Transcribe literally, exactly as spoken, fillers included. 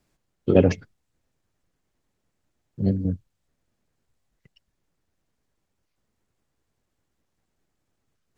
Claro. Mm,